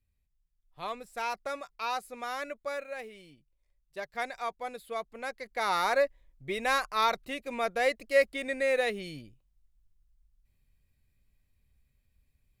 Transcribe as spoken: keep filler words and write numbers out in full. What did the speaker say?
हम सातम आसमान पर रही जखन अपन स्वपनक कार बिना आर्थिक मददिक किनने रही।